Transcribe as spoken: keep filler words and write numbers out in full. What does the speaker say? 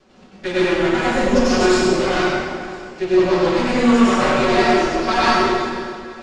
Pero me parece mucho más importante que cuando tenemos una realidad global